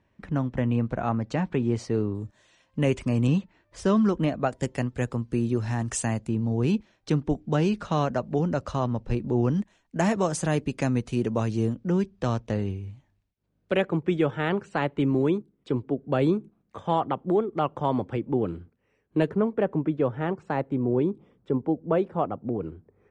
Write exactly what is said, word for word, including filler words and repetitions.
ក្នុងព្រះនាមព្រះអម្ចាស់ព្រះយេស៊ូវនៅថ្ងៃនេះសូមលោកអ្នកបាក់ទៅកាន់ព្រះគម្ពីរយូហានខ្សែទីមួយជំពូកបីខដប់បួនដល់ខម្ភៃបួនដែលបកស្រាយពីកម្មវិធីរបស់យើងដូចតទៅព្រះគម្ពីរយូហានខ្សែទីមួយជំពូកបីខដប់បួនដល់ខម្ភៃបួននៅក្នុងព្រះគម្ពីរយូហានខ្សែទីមួយជំពូកបីខដប់បួន